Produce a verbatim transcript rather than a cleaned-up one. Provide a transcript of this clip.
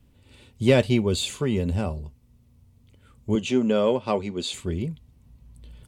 Yet he was free in hell. Would you know how he was free?